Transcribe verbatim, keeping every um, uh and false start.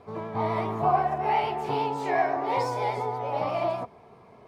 And fourth grade teacher, Missus Biggett.